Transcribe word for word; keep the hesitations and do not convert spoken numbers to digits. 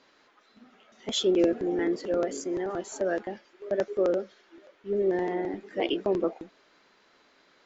Hashingiwe ku mwanzuro wa Sena wasabaga ko raporo y umwaka igomba